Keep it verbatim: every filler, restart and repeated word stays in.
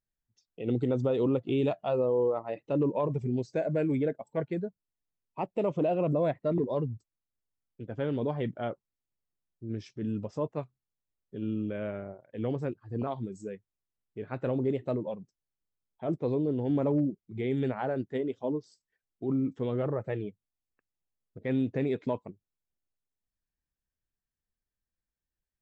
يعني ممكن الناس بقى يقول لك ايه، لا ده هيحتلوا الارض في المستقبل ويجي لك افكار كده. حتى لو في الاغلب لو هيحتلوا الارض، انت فاهم الموضوع هيبقى مش بالبساطه ال- اللي هو مثلا هتمنعهم ازاي. يعني حتى لو هم جايين يحتلوا الارض، هل تظن ان هم لو جايين من عالم تاني خالص، قول في مجره تانية، مكان تاني اطلاقا،